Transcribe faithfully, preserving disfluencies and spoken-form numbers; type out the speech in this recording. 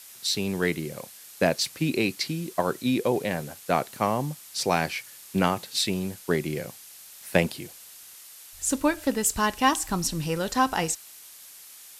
Scene Radio. That's P-A-T-R-E-O-N dot com slash Not Scene Radio. Thank you. Support for this podcast comes from Halo Top Ice.